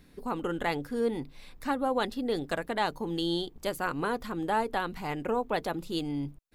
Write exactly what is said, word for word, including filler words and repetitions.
ความรุนแรงขึ้นคาดว่าวันที่หนึ่งกรกฎาคมนี้จะสามารถทำได้ตามแผนโรคประจำถิ่น